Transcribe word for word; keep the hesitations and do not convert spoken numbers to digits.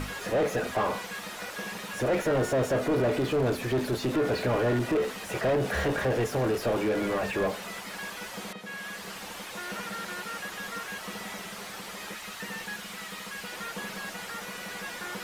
C'est vrai que c'est enfin, c'est vrai que ça, ça, ça pose la question d'un sujet de société parce qu'en réalité, c'est quand même très très récent l'essor du M M A, tu vois.